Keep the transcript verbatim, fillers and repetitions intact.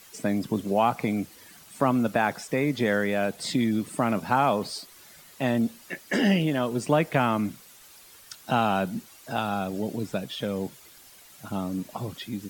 things was walking from the backstage area to front of house. And, you know, it was like, um, uh, uh, what was that show? Um, oh, geez,